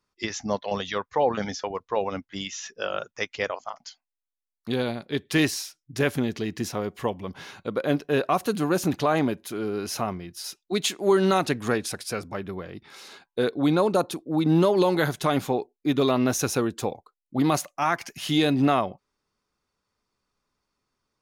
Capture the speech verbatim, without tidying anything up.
is not only your problem, it's our problem. Please uh, take care of that. Yeah, it is. Definitely, it is our problem. And uh, after the recent climate uh, summits, which were not a great success, by the way, uh, we know that we no longer have time for idle unnecessary talk. We must act here and now.